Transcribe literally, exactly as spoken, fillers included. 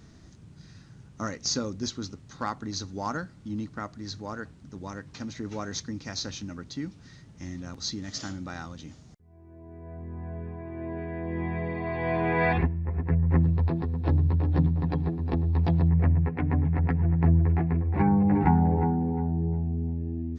All right, so this was the properties of water, unique properties of water, the water chemistry of water screencast session number two, and uh, we'll see you next time in biology.